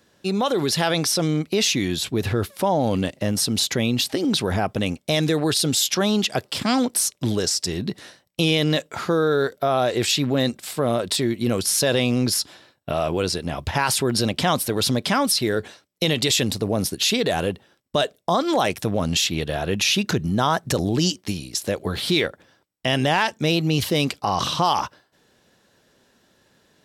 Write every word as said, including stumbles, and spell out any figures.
The mother was having some issues with her phone and some strange things were happening. And there were some strange accounts listed in her, uh, if she went from to, you know, settings, uh, what is it now? Passwords and accounts. There were some accounts here in addition to the ones that she had added. But unlike the ones she had added, she could not delete these that were here. And that made me think, aha,